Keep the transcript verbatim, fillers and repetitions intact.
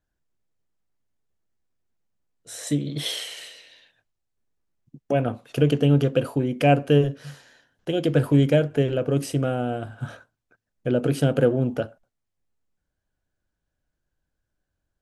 Sí. Bueno, creo que tengo que perjudicarte. Tengo que perjudicarte en la próxima, en la próxima pregunta.